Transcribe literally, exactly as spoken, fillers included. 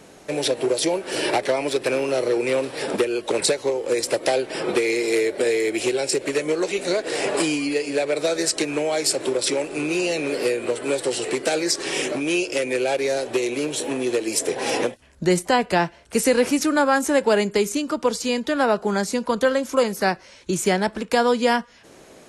Tenemos saturación, acabamos de tener una reunión del Consejo Estatal de eh, Vigilancia Epidemiológica y, y la verdad es que no hay saturación ni en, en los, nuestros hospitales, ni en el área del I M S S ni del ISSSTE. Destaca que se registra un avance de cuarenta y cinco por ciento en la vacunación contra la influenza y se han aplicado ya